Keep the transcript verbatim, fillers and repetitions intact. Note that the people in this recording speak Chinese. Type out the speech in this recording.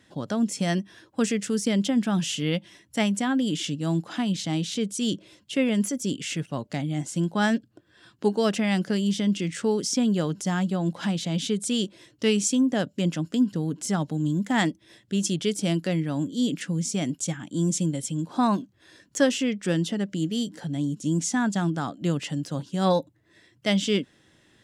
活动前或是出现症状时，在家里使用快筛试剂，确认自己是否感染新冠。不过，传染科医生指出，现有家用快筛试剂对新的变种病毒较不敏感，比起之前更容易出现假阴性的情况，测试准确的比例可能已经下降到六成左右。但是